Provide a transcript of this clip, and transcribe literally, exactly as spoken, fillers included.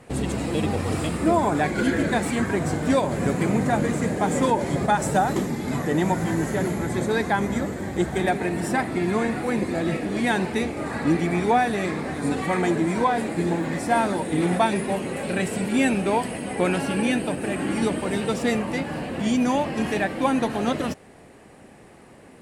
hechos históricos, por ejemplo? No, la crítica siempre existió. Lo que muchas veces pasó y pasa, y tenemos que iniciar un proceso de cambio, es que el aprendizaje no encuentra al estudiante individual, de forma individual, inmovilizado en un banco, recibiendo conocimientos preadquiridos por el docente y no interactuando con otros.